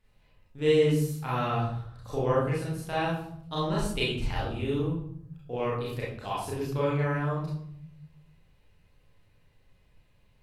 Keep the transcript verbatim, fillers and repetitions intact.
with uh, coworkers and stuff, unless they tell you, or if the gossip is going around,